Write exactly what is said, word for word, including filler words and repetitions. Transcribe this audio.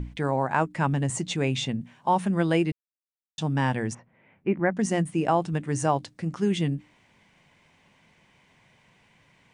or outcome in a situation, often related to matters. It represents the ultimate result, conclusion,